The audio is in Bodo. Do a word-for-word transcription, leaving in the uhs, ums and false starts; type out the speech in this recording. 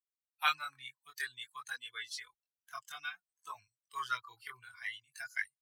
आं आंनि हटेलनि खथानि बायजोआव थाबथाना दं दरजाखौ खेवनो हायैनि थाखाय।